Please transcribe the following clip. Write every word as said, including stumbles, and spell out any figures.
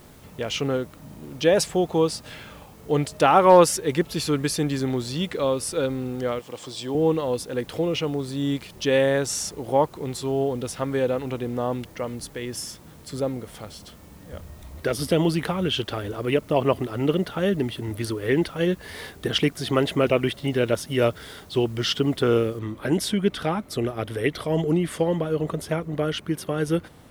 ja, schon eine Jazz-Fokus. Und daraus ergibt sich so ein bisschen diese Musik aus, ähm, ja, oder Fusion aus elektronischer Musik, Jazz, Rock und so. Und das haben wir ja dann unter dem Namen Drum and Space zusammengefasst. Ja. Das ist der musikalische Teil. Aber ihr habt auch noch einen anderen Teil, nämlich einen visuellen Teil. Der schlägt sich manchmal dadurch nieder, dass ihr so bestimmte ähm, Anzüge tragt, so eine Art Weltraumuniform bei euren Konzerten beispielsweise.